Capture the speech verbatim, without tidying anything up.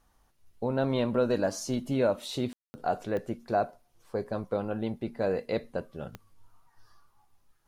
Una miembro de la City of Sheffield Athletic Club, fue campeona olímpica de heptatlón.